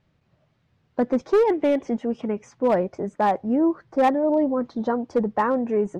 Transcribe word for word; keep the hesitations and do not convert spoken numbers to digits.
But the key advantage we can exploit is that you generally want to jump to the boundaries of